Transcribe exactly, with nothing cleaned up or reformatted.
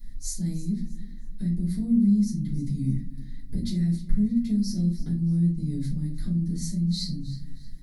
Slave, I before reasoned with you, but you have proved yourself unworthy of my condescension.